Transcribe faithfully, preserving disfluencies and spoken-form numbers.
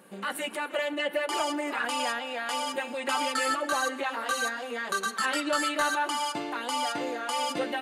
Así que aprendete a mirar, ay, ay, ay. Ten cuidado, vienen los guardias, ay, ay, ay. Ahí lo miraban, ay, ay, ay. Yo te